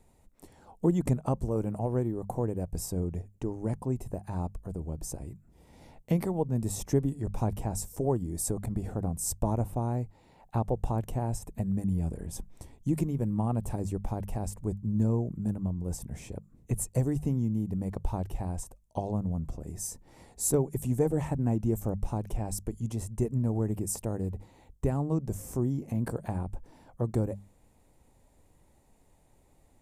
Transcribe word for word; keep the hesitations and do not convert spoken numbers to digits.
Or you can upload an already recorded episode directly to the app or the website. Anchor will then distribute your podcast for you so it can be heard on Spotify, Apple Podcast, and many others. You can even monetize your podcast with no minimum listenership. It's everything you need to make a podcast all in one place. So if you've ever had an idea for a podcast but you just didn't know where to get started, download the free Anchor app or go to